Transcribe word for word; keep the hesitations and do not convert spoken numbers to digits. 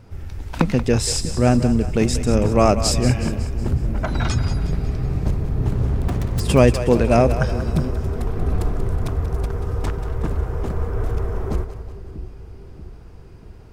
I think I just randomly placed the rods here. Let's try to pull it out.